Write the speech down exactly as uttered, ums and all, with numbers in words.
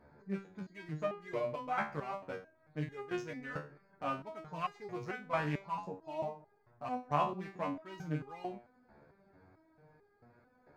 you, you, some of you a backdrop that maybe you're visiting here. Uh, the book of Colossians was written by the Apostle Paul, uh, probably from prison in Rome.